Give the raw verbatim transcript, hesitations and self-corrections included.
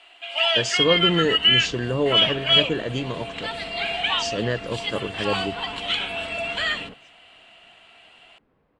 بس برضه م- مش اللي هو بحب الحاجات القديمة أكتر، التسعينات أكتر والحاجات دي.